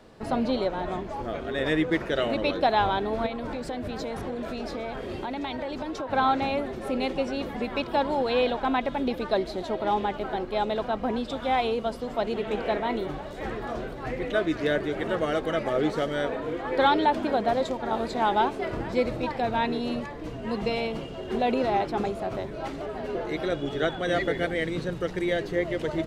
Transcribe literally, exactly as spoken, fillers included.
સમજી લેવાનો અને એને રિપીટ કરાવવાનું રિપીટ કરાવવાનું એનું ટ્યુશન ફી છે, સ્કૂલ ફી છે અને મેન્ટલી પણ છોકરાઓને સિનિયર કેજી રિપીટ કરવું એ લોકો માટે પણ ડિફિકલ્ટ છે, છોકરાઓ માટે પણ કે અમે લોકો ભણી ચૂક્યા એ વસ્તુ ફરી રિપીટ કરવાની. કેટલા વિદ્યાર્થીઓ કેટલા બાળકોના ભાવિ સામે? ત્રણ લાખથી વધારે છોકરાઓ છે આવા જે રિપીટ કરવાની મુદ્દે લડી રહ્યા છે અમારી સાથે. એકલા ગુજરાતમાં જ આ પ્રકારની એડમિશન પ્રક્રિયા છે કે પછી